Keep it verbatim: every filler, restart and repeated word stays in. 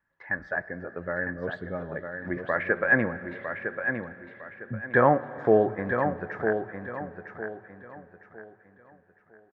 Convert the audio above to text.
ten seconds at the very most to go like refresh it. But anyway, refresh it. But anyway, refresh it. But anyway, don't fall into the trap. Into the troll. Into the troll.